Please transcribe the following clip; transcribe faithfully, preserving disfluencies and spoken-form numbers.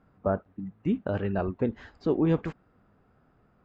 but with the renal vein. So we have to